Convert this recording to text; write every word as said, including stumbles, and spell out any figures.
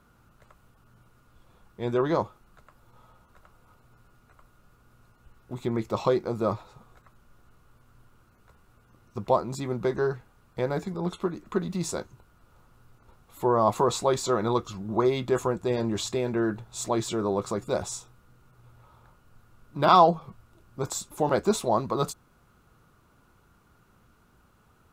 And there we go. We can make the height of the the buttons even bigger, and I think that looks pretty pretty decent for uh, for a slicer, and it looks way different than your standard slicer that looks like this. Now let's format this one, but let's